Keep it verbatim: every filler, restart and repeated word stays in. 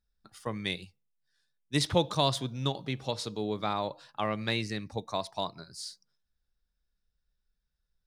from me. This podcast would not be possible without our amazing podcast partners.